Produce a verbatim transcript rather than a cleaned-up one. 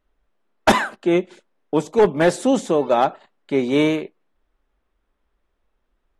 कि उसको महसूस होगा कि ये